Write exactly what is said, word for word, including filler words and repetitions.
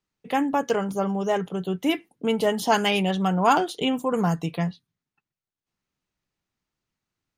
Aplicant patrons del model prototip mitjançant eines manuals i informàtiques.